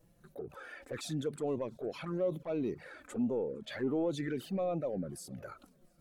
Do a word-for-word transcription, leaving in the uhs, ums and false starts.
백신 접종을 받고 하루라도 빨리 좀 더 자유로워지기를 희망한다고 말했습니다.